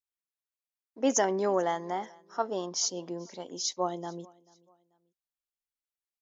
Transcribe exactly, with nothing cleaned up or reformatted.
Bizony jó lenne, ha vénségünkre is volna mit.